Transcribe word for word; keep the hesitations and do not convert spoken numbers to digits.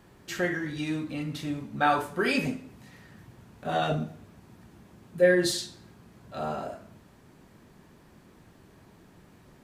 trigger you into mouth breathing. Um, there's uh,